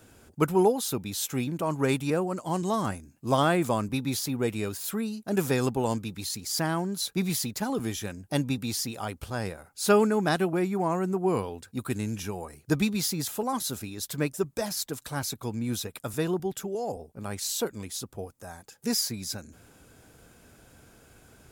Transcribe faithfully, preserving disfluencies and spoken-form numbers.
but will also be streamed on radio and online, live on B B C Radio three and available on B B C Sounds, B B C Television and B B C iPlayer. So no matter where you are in the world, you can enjoy. The B B C's philosophy is to make the best of classical music available to all, and I certainly support that. This season,